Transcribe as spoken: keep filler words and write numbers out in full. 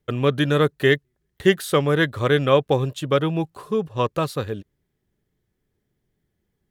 ଜନ୍ମଦିନର କେକ୍ ଠିକ୍ ସମୟରେ ଘରେ ନ ପହଞ୍ଚିବାରୁ ମୁଁ ଖୁବ୍ ହତାଶ ହେଲି।